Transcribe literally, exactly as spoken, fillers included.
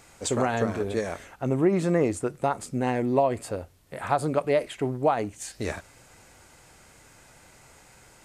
it's around it. Yeah. And the reason is that that's now lighter. It hasn't got the extra weight. Yeah.